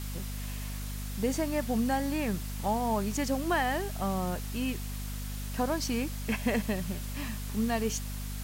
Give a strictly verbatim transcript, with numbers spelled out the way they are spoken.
내 생의 봄날님, 어, 이제 정말, 어, 이 결혼식, 봄날의 시,